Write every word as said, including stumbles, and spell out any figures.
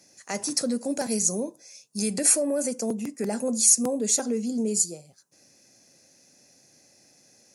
À titre de comparaison, il est deux fois moins étendu que l'arrondissement de Charleville-Mézières.